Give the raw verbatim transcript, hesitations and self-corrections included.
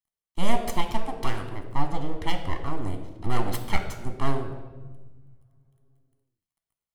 I'll take up a bone with folded in paper only, and I will cut the bone.